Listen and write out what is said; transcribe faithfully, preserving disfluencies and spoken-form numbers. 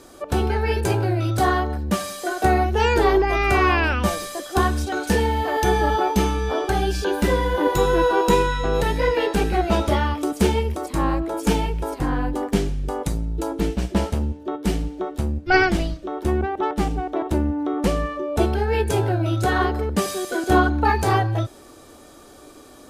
Hickory dickory dock, the bird that let the clock, the clock struck two, away she flew. Hickory dickory dock, tick tock, tick tock. Mommy. Hickory dickory dock, the dog barked at the